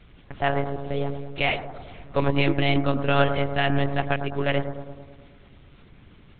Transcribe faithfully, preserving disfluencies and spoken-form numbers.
¿Sabes? ¿Qué hay? Como siempre, en control están nuestras particulares